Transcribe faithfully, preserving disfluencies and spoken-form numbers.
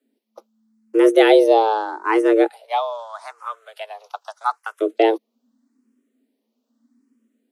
الناس دي عايزة عايزة جو هيب هوب كده، انت بتتنطط وبتاع.